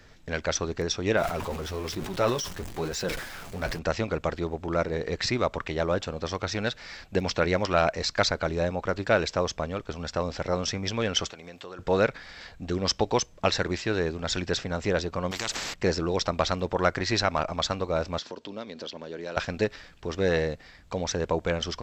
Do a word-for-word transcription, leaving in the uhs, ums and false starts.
En el caso de que desoyera al Congreso de los Diputados, que puede ser una tentación que el Partido Popular eh, exhiba, porque ya lo ha hecho en otras ocasiones, demostraríamos la escasa calidad democrática del Estado español, que es un Estado encerrado en sí mismo y en el sostenimiento del poder de unos pocos al servicio de, de unas élites financieras y económicas que desde luego están pasando por la crisis, ama, amasando cada vez más fortuna, mientras la mayoría de la gente pues ve cómo se depauperan sus